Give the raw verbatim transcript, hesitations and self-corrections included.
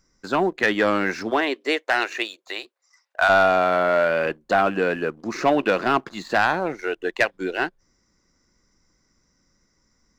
disons qu'il y a un joint d'étanchéité euh, dans le, le bouchon de remplissage de carburant.